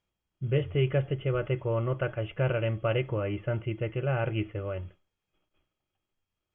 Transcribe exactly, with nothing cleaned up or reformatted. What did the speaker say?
Beste ikastetxe bateko nota kaxkarraren parekoa izan zitekeela argi zegoen.